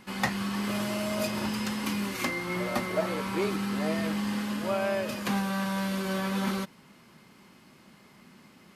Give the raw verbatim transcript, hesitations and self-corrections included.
Play the beat, man. What?